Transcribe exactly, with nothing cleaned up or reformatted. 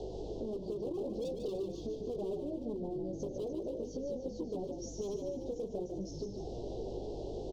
Необходимо две трети федерального внимания соответствует опасениям государств, связанных с безопасностью.